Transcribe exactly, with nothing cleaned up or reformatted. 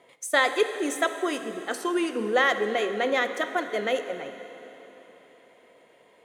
sa ƴetti sappo e ɗiɗi a sowi ɗum laaɓi nayi naña capanɗe nayi e nayi